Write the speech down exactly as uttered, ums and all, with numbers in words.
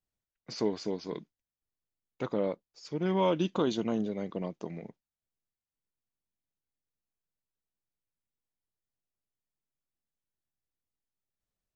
そうそうそう。だから、それは理解じゃないんじゃないかなと思う。